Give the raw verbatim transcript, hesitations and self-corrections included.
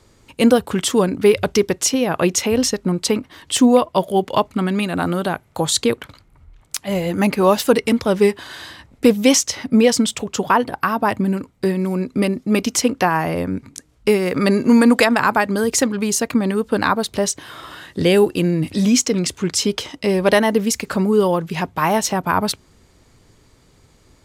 ændre kulturen ved at debattere og italesætte nogle ting, ture og råbe op, når man mener, der er noget, der går skævt. Øh, man kan jo også få det ændret ved bevidst, mere sådan strukturelt at arbejde med, øh, nogle, med, med de ting, der øh, øh, man, nu, man nu gerne vil arbejde med. Eksempelvis så kan man jo ude på en arbejdsplads lave en ligestillingspolitik. Øh, hvordan er det, vi skal komme ud over, at vi har bias her på arbejdspladsen?